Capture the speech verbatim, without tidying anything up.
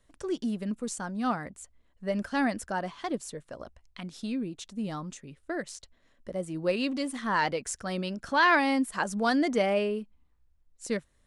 even for some yards. Then Clarence got ahead of Sir Philip, and he reached the elm tree first. But as he waved his hat, exclaiming, "Clarence has won the day," Sir